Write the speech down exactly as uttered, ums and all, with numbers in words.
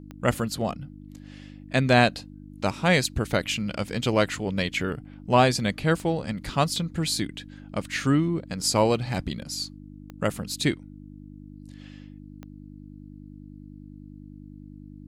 Reference one. And that the highest perfection of intellectual nature lies in a careful and constant pursuit of true and solid happiness. Reference two.